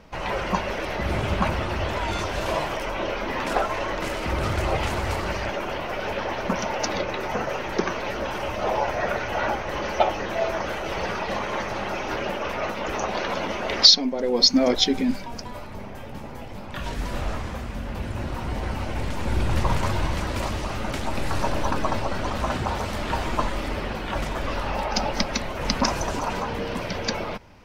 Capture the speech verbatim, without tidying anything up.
Somebody was not a chicken.